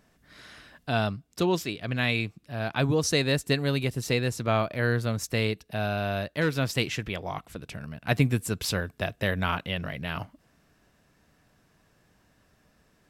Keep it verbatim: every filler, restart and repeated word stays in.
Um, so we'll see. I mean, I uh, I will say this. Didn't really get to say this about Arizona State. Uh, Arizona State should be a lock for the tournament. I think that's absurd that they're not in right now.